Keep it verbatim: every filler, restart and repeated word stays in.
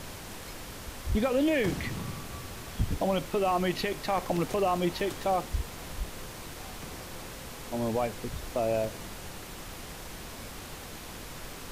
You got the nuke? I'm gonna put that on me TikTok. I'm gonna put that on me TikTok. I'm gonna wait for it to play out.